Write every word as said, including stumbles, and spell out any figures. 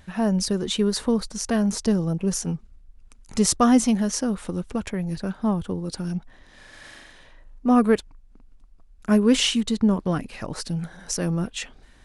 hand so that she was forced to stand still and listen, despising herself for the fluttering at her heart all the time. "Margaret, I wish you did not like Helston so much.